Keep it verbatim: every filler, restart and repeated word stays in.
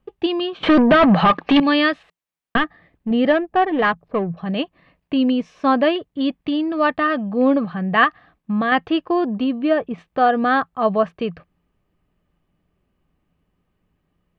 तिमी शुद्ध भक्तिमय निरन्तर लाग्छौ भने तिमी सधैँ यी तीनवटा गुणभन्दा माथिको दिव्य स्तरमा अवस्थित